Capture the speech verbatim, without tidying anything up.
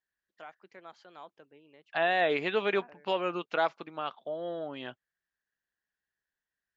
Tráfico internacional também, né? Tipo, é, e resolveria cara... o problema do tráfico de maconha.